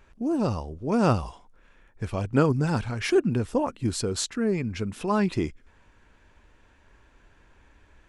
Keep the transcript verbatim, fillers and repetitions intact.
"Well, well, if I'd known that, I shouldn't have thought you so strange and flighty."